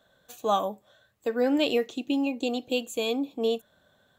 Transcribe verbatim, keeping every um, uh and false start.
flow. The room that you're keeping your guinea pigs in needs